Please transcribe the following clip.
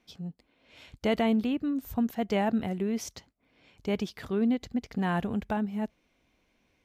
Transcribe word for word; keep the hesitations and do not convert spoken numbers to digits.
der dein Leben vom Verderben erlöst, der dich krönet mit Gnade und Barmherzigkeit.